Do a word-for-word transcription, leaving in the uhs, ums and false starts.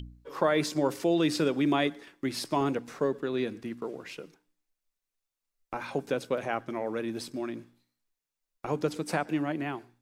Christ more fully so that we might respond appropriately in deeper worship. I hope that's what happened already this morning. I hope that's what's happening right now.